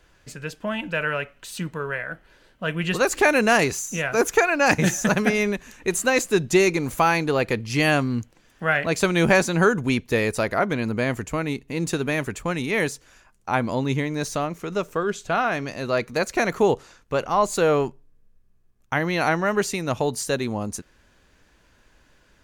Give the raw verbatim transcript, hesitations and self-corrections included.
at this point that are like super rare. Like we just well, that's kind of nice. Yeah, that's kind of nice. I mean, it's nice to dig and find like a gem, right? Like someone who hasn't heard Weep Day. It's like I've been in the band for twenty into the band for twenty years. I'm only hearing this song for the first time, and like that's kind of cool. But also, I mean, I remember seeing the Hold Steady once.